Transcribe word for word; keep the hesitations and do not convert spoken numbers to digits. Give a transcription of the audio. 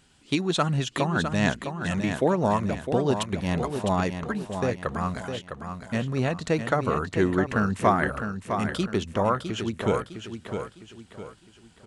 He was on his guard then, and before long the bullets began to fly pretty thick among us, and we had to take cover to return fire and keep as dark as we could.